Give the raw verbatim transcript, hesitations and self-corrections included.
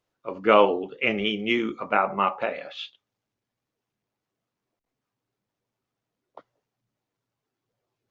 of gold, and he knew about my past.